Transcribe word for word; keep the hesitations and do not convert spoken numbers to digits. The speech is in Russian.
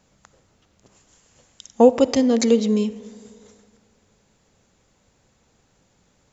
опыты над людьми